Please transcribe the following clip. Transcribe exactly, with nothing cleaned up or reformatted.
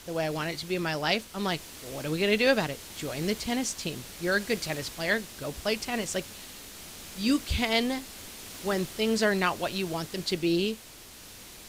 the way I want it to be in my life. I'm like, well, what are we going to do about it? Join the tennis team. You're a good tennis player. Go play tennis. Like, you can, when things are not what you want them to be,